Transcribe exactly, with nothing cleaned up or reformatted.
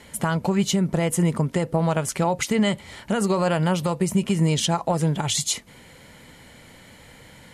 Stankovićem, predsjednikom te pomoravske opštine, razgovara naš dopisnik iz Niša Ozren Rašić.